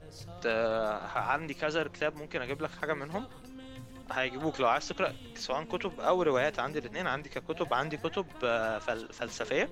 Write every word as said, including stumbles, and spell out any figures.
عندي كذا كتاب ممكن اجيب لك حاجه منهم هيجيبوك لو عايز تقرا سواء كتب او روايات. عندي الاثنين، عندي ككتب عندي كتب فلسفيه